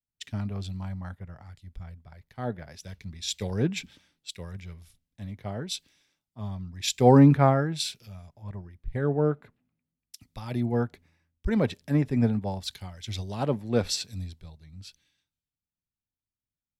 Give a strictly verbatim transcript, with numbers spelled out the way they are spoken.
condos in my market are occupied by car guys. That can be storage, storage of any cars, um, restoring cars, uh, auto repair work, body work, pretty much anything that involves cars. There's a lot of lifts in these buildings.